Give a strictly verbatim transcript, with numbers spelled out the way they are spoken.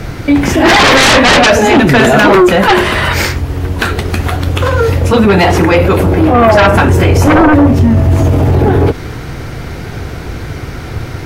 I've seen the personality. It's lovely when they actually wake up for people, because I can't stay still.